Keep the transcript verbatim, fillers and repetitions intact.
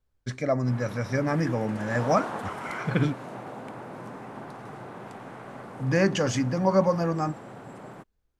Es que la monetización a mí como me da igual. De hecho, si tengo que poner una